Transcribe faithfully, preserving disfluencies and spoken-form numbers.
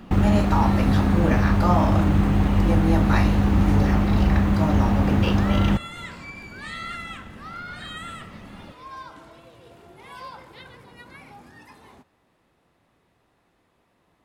ไม่ได้ตอบเป็นคำพูดนะคะก็เงียบๆไปดูทำนี้ก็น้องก็เป็นเด็กเลย